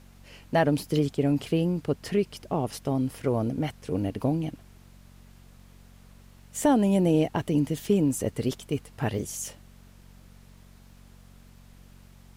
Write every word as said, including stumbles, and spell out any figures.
när de stryker omkring på tryggt avstånd från metronedgången. Sanningen är att det inte finns ett riktigt Paris.